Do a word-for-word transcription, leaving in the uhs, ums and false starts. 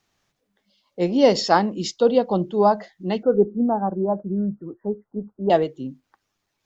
Egia esan, historia kontuak nahiko deprimigarriak iruditu zaizkit ia beti.